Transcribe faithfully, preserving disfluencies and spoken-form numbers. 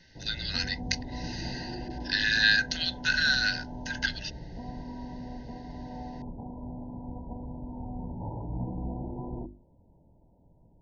الله ينور عليك. آه، تقعد بقى تركب ال-